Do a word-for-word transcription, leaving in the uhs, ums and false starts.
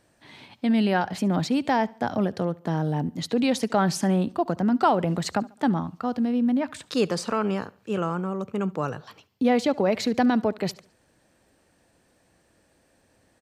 Emilia, sinua siitä, että olet ollut täällä studiossa kanssani koko tämän kauden, koska tämä on kautemme viimeinen jakso. Kiitos Ronja, ilo on ollut minun puolellani. Ja jos joku eksyy tämän podcast